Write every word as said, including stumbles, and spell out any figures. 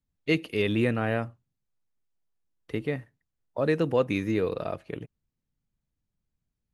एक एलियन आया, ठीक है, और ये तो बहुत इजी होगा आपके लिए।